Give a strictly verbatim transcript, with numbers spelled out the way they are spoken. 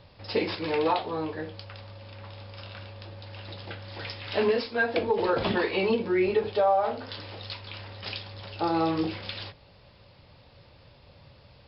It takes me a lot longer. And this method will work for any breed of dog. Um,